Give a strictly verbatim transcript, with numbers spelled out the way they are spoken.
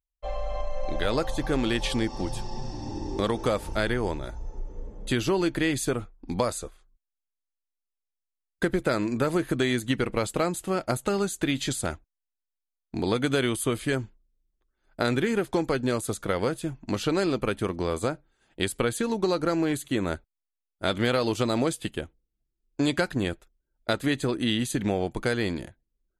Галактика Млечный Путь. Рукав Ориона. Тяжелый крейсер Басов. «Капитан, до выхода из гиперпространства осталось три часа». «Благодарю, Софья». Андрей рывком поднялся с кровати, машинально протер глаза и спросил у голограммы Искина: «Адмирал уже на мостике?» «Никак нет», — ответил ИИ седьмого поколения.